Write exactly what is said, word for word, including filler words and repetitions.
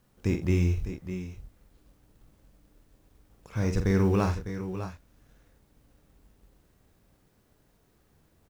ติดีติดีใครจะไปรู้ล่ะจะไปรู้ล่ะ